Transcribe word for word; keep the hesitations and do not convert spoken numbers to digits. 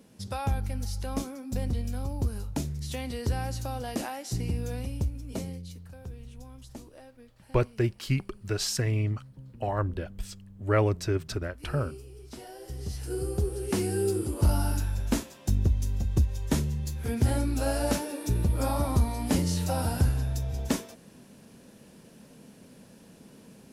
Spark in the storm, bending no will. Strangers' eyes fall like icy rain. Yet your courage warms through every pain. But they keep the same arm depth relative to that turn. Just who you are. Remember, wrong is far.